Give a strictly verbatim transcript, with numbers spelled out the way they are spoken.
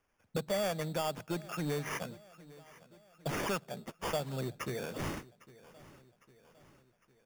But then, in God's good creation, a serpent suddenly appears.